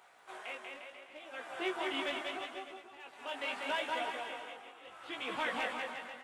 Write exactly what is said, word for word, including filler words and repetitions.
And, and, and Taylor, they weren't even past Monday's night. Jimmy Hart had